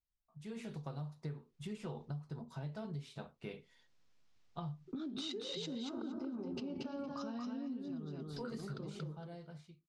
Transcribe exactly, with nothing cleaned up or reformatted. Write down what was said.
住所とかなくても、住所なくても変えたんでしたっけ？あ、まあ、住所なくても携帯は変えるんじゃないですかね、そうですよね。支多分。払いがしっ